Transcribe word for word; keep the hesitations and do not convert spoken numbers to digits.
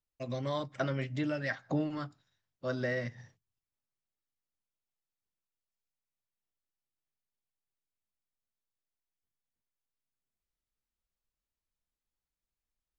حضانات، انا مش ديلر يا حكومة ولا ايه؟